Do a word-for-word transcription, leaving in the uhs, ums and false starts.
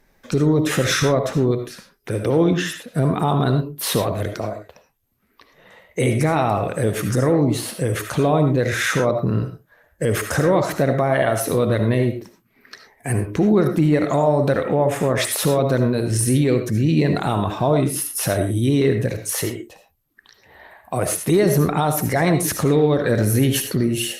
Grot verschot huet, dat oost am Ammen zudergeit. Egal of groß of klein der Schotten, of Kroch dabei ist oder nicht, ein pur dir all der Aufwärts zodern zielt gehen am Haus zu jeder Zeit. Aus diesem ist ganz klar ersichtlich,